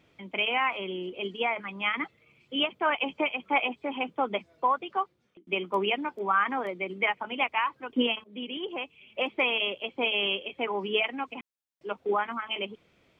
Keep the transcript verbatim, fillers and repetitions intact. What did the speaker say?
entrega el, el día de mañana. Y esto, este, este, este gesto despótico del gobierno cubano, de, de, de la familia Castro, quien dirige ese, ese, ese gobierno que los cubanos han elegido.